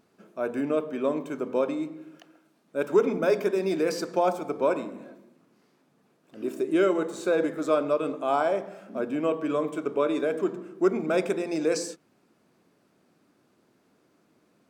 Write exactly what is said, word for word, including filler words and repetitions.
I do not belong to the body, that wouldn't make it any less a part of the body. And if the ear were to say, because I'm not an eye, I do not belong to the body, that would, wouldn't make it any less